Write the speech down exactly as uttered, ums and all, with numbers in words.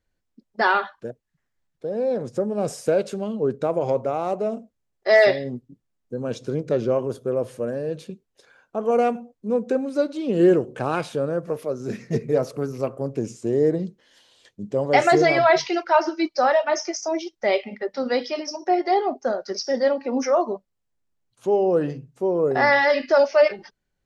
Dá. Tem, estamos na sétima, oitava rodada. É, São, tem mais trinta jogos pela frente. Agora, não temos é dinheiro, caixa, né, para fazer as coisas acontecerem. Então vai é, mas ser aí na. eu acho que no caso Vitória é mais questão de técnica. Tu vê que eles não perderam tanto. Eles perderam o quê? Um jogo? Foi, foi. É, então foi.